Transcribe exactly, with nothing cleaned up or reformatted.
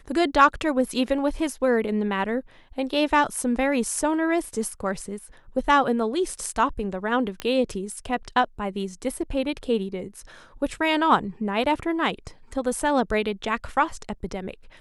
The good doctor was even with his word in the matter, and gave out some very sonorous discourses, without in the least stopping the round of gaieties kept up by these dissipated katydids, which ran on, night after night, till the celebrated Jack Frost epidemic,